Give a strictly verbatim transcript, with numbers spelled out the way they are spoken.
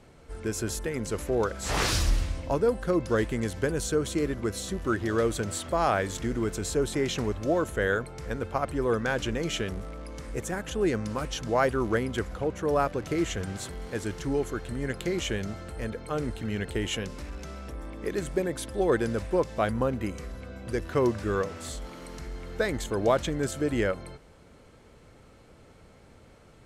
This sustains a forest. Although code breaking has been associated with superheroes and spies due to its association with warfare and the popular imagination, it's actually a much wider range of cultural applications as a tool for communication and uncommunication. It has been explored in the book by Mundy, The Code Girls. Thanks for watching this video.